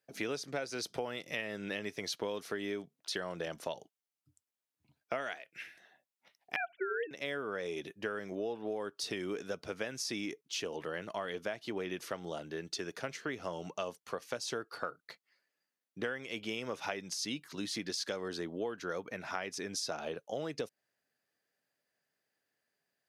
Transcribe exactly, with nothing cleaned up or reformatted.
If you listen past this point and anything spoiled for you, it's your own damn fault. All right. After an air raid during World War Two, the Pevensie children are evacuated from London to the country home of Professor Kirk. During a game of hide-and-seek, Lucy discovers a wardrobe and hides inside, only to